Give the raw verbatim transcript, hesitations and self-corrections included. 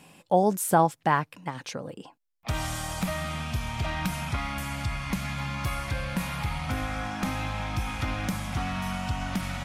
old self back naturally.